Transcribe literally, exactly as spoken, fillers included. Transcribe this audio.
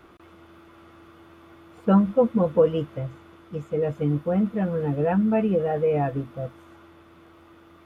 Son cosmopolitas y se las encuentra en una gran variedad de hábitats.